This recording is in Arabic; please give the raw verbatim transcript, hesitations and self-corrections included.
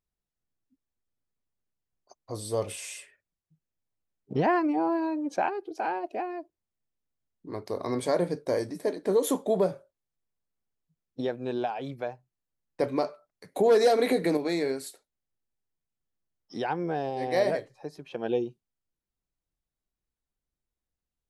متهزرش. يعني اه يعني ساعات وساعات يعني. ما ت... انا مش عارف انت دي تل... انت تقصد كوبا؟ يا ابن اللعيبة. طب ما كوبا دي امريكا الجنوبيه يا اسطى. يا عم يا آه، لا جاهل. تتحسب شمالية.